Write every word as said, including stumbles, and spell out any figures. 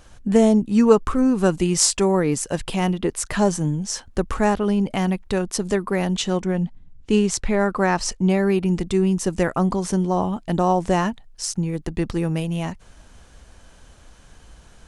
Then you approve of these stories of candidates' cousins, the prattling anecdotes of their grandchildren, these paragraphs narrating the doings of their uncles-in-law, and all that?" sneered the bibliomaniac.